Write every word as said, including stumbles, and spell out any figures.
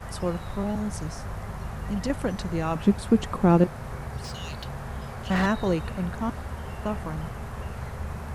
sort of paralysis, indifferent to the objects which crowded sight, happily unconscious suffering.